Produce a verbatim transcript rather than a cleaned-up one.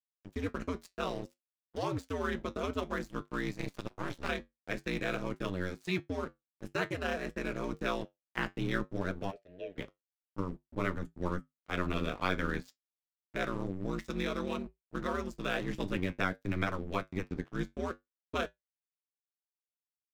two different hotels. Long story, but the hotel prices were crazy. So the first night, I stayed at a hotel near the seaport. The second night, I stayed at a hotel at the airport at Boston Logan. For whatever it's worth. I don't know that either is better or worse than the other one. Regardless of that, you're still taking a taxi no matter what to get to the cruise port. But